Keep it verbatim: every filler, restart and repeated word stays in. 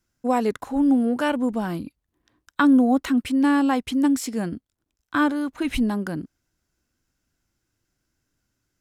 वालेटखौ न'आव गारबोबाय। आं न'आव थांफिन्ना लायफिन्नांसिगोन आरो फैफिन्नांगोन।